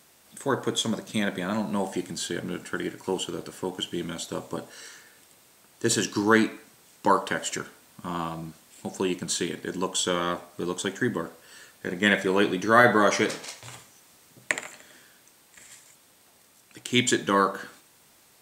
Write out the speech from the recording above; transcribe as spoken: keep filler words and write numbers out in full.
before I put some of the canopy on, I don't know if you can see, I'm going to try to get it closer that the focus be messed up, but this is great bark texture. Um, hopefully you can see it. It looks, uh, it looks like tree bark. And again, if you lightly dry brush it, it keeps it dark.